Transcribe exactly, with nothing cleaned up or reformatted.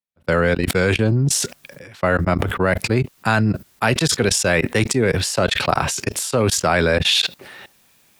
their early versions, if I remember correctly. And I just got to say, they do it with such class. It's so stylish.